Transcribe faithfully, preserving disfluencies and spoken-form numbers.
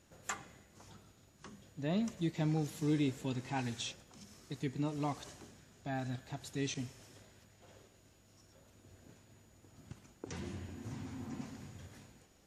Then you can move freely for the carriage. It will be not locked by the cap station.